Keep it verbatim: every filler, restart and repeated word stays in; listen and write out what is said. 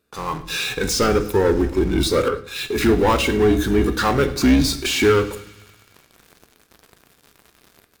and sign up for our weekly newsletter. If you're watching where you can leave a comment, please share